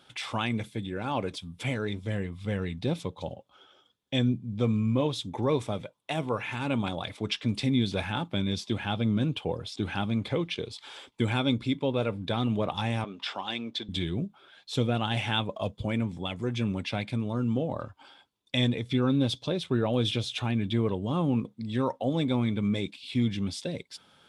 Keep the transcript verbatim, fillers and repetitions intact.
trying to figure out, it's very, very, very difficult. And the most growth I've ever had in my life, which continues to happen, is through having mentors, through having coaches, through having people that have done what I am trying to do, so that I have a point of leverage in which I can learn more. And if you're in this place where you're always just trying to do it alone, you're only going to make huge mistakes.